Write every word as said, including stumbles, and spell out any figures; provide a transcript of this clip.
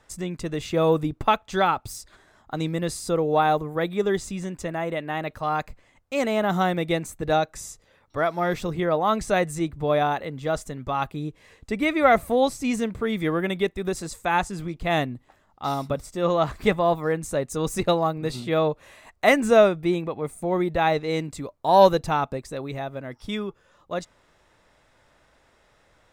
listening to the show. The puck drops on the Minnesota Wild regular season tonight at nine o'clock in Anaheim against the Ducks. Brett Marshall here alongside Zeke Boyott and Justin Bakke to give you our full season preview. We're going to get through this as fast as we can, um, but still uh, give all of our insights. So we'll see how long this mm-hmm. show ends up being. But before we dive into all the topics that we have in our queue, let's